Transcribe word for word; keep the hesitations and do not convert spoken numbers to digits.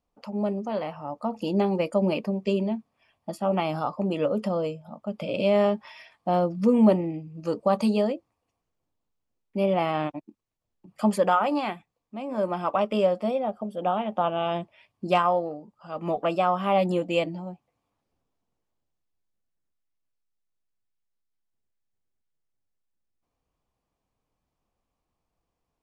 thông minh với lại họ có kỹ năng về công nghệ thông tin á, và sau này họ không bị lỗi thời, họ có thể uh, vươn mình vượt qua thế giới. Nên là không sợ đói nha. Mấy người mà học i tê là thấy là không sợ đói, là toàn là giàu, một là giàu, hai là nhiều tiền thôi.